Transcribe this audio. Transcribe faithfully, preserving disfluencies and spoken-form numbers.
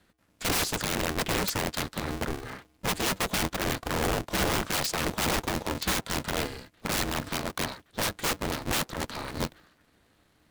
สถานีวิทยุเสียงจากทหารเรือวิทยุเพื่อความตระหนักรู้ข้อมูลข่าวสารความมั่นคงของชาติทางทะเลรายงานทางอากาศและเทียบเวลามาตรฐาน